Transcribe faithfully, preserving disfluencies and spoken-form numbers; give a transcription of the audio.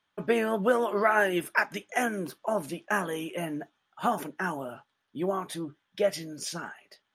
The automobile will arrive at the end of the alley in half an hour. You are to get inside.